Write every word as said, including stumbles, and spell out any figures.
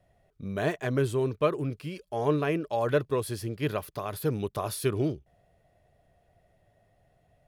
میں ایمیزون پر ان کی on line order processing کی رفتار سے متاثر ہوں۔